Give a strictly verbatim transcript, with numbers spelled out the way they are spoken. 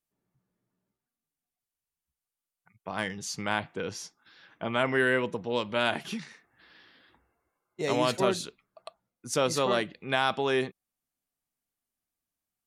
Bayern smacked us, and then we were able to pull it back. Yeah, I want to touch. So, so scored. Like Napoli.